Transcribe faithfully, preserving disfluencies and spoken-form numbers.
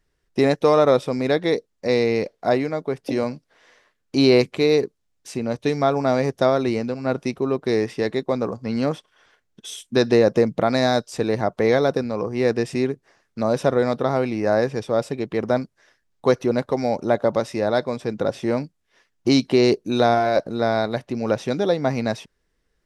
Tienes toda la razón. Mira que eh, hay una cuestión y es que, si no estoy mal, una vez estaba leyendo en un artículo que decía que cuando los niños s- desde a temprana edad se les apega la tecnología, es decir, no desarrollan otras habilidades, eso hace que pierdan cuestiones como la capacidad de la concentración y que la, la, la estimulación de la imaginación